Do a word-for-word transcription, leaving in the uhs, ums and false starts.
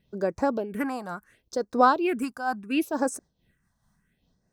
गठबन्धनेन चत्वार्यधिक द्विसहस्र